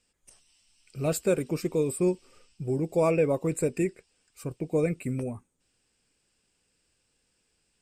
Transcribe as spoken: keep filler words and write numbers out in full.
Laster ikusiko duzu buruko ale bakoitzetik sortuko den kimua.